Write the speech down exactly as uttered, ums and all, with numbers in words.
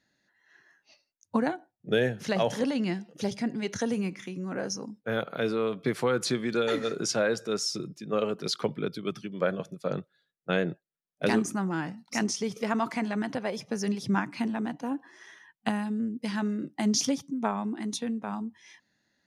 Oder? Nee, vielleicht auch, Drillinge. Vielleicht könnten wir Drillinge kriegen oder so. Ja, also bevor jetzt hier wieder es heißt, dass die Neuretters komplett übertrieben Weihnachten feiern. Nein. Also, ganz normal, ganz schlicht. Wir haben auch kein Lametta, weil ich persönlich mag kein Lametta. Ähm, wir haben einen schlichten Baum, einen schönen Baum.